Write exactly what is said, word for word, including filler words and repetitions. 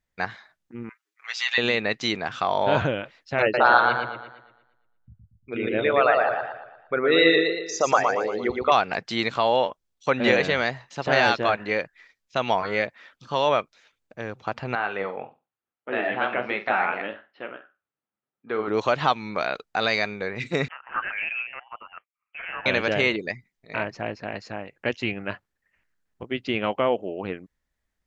นะอืมไม่ใช่เล่นๆนะจีนอ่ะเขาเออใช่พัฒใช่นามันจริงแล้วมันเรียกว่าอะไรอะมันไม่ได้สมัยยุคก่อนอ่ะจีนเขาคนเออเยอะใช่ไหมทรัพใช่ยากใช่รเยอะสมองเยอะเขาก็แบบเออพัฒนาเร็วแต่มันอยู่ที่ถ้าอเมริกาการศึกษาเนี่ยนะใช่ไหมดูดูเขาทำอะไรกันเดี๋ยวนี้ เออ ในประใช่เทศอยู่เลยเอออ่าใช่ใช่ใช่ก็จริงนะเพราะพี่จริงเขาก็โอ้โหเห็น